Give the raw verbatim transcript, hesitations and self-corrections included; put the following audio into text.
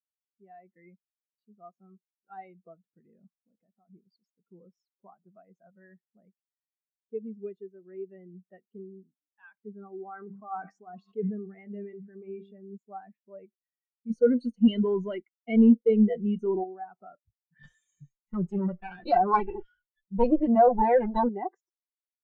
Yeah, I agree. She's awesome. I loved Purdue. Like, I thought he was just the coolest plot device ever. Like, give these witches a raven that can act as an alarm clock slash give them random information slash like he sort of just handles like anything that needs a little wrap up. He'll deal with that. Yeah, like they need to know where to go next.